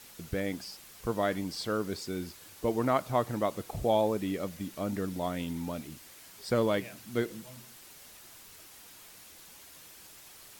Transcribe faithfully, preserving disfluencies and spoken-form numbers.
the banks providing services, but we're not talking about the quality of the underlying money. So like yeah. the